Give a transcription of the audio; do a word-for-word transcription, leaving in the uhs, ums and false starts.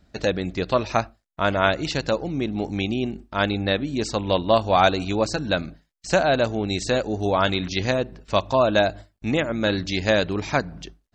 بنت طلحة عن عائشة أم المؤمنين عن النبي صلى الله عليه وسلم سأله نساؤه عن الجهاد فقال: نعم الجهاد الحج.